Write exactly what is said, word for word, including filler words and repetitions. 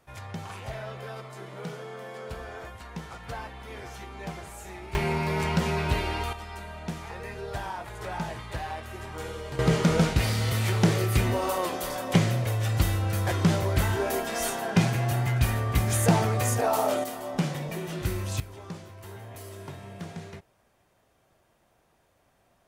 I held up to her a black mirror she'd never seen, and it laughed right back at her. Do it if you want, and no one breaks. The siren stars, and it leaves you on the grave.